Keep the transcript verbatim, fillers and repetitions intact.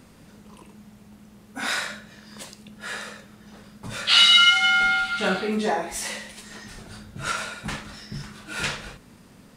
Jumping jacks.